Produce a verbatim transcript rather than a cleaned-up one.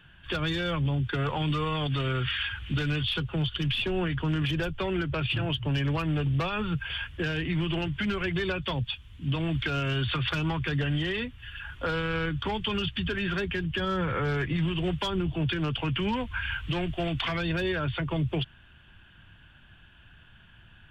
donc euh, en dehors de, de notre circonscription et qu'on est obligé d'attendre le patient parce qu'on est loin de notre base, euh, ils voudront plus nous régler l'attente. Donc euh, ça serait un manque à gagner. Euh, quand on hospitaliserait quelqu'un, euh, ils voudront pas nous compter notre retour. Donc on travaillerait à cinquante pour cent.